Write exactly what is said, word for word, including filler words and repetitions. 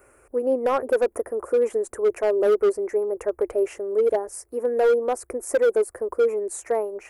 We need not give up the conclusions to which our labors in dream interpretation lead us, even though we must consider those conclusions strange.